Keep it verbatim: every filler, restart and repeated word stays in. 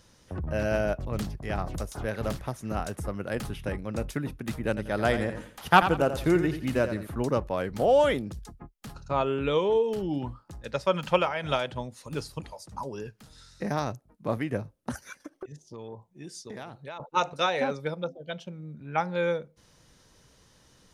Äh, und ja, was wäre da passender, als damit einzusteigen? Und natürlich bin ich wieder nicht alleine. Ich habe natürlich wieder den Flo dabei. Moin! Hallo! Das war eine tolle Einleitung. Volles Hund aufs Maul. Ja, war wieder. Ist so, ist so. Ja, ja Part drei. Also wir haben das ja ganz schön lange